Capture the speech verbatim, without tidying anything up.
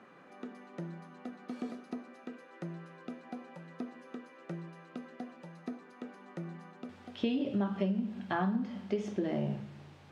Key mapping and display.